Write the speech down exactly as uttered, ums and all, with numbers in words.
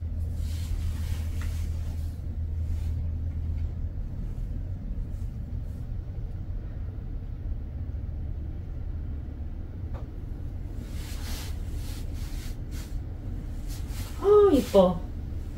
이뻐.